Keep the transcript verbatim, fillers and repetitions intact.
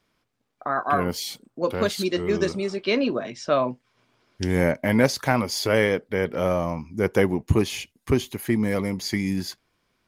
are, are yes, what pushed me to good. do this music anyway. So yeah, and that's kind of sad that um that they would push push the female M Cs